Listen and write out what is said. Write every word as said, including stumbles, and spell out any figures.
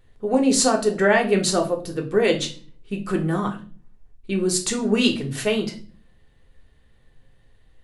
But when he sought to drag himself up to the bridge, he could not. He was too weak and faint.